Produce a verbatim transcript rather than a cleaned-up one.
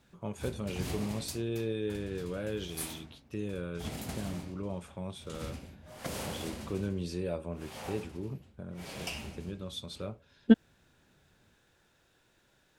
En fait, enfin, j'ai commencé, ouais, j'ai j'ai quitté, euh, j'ai quitté un boulot en France. Euh, j'ai économisé avant de le quitter, du coup. Euh, ça- C'était mieux dans ce sens-là.